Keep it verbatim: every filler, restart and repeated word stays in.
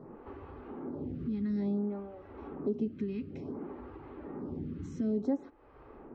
Yan ang inyong i-click. So, just